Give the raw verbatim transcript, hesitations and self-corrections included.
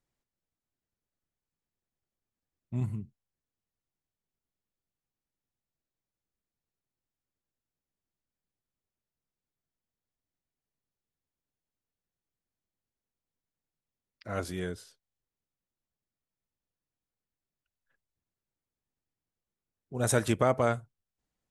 Ujú. Así es. Una salchipapa.